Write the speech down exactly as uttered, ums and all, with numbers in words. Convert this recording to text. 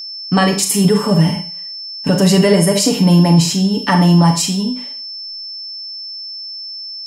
maličcí duchové, protože byli ze všech nejmenší a nejmladší,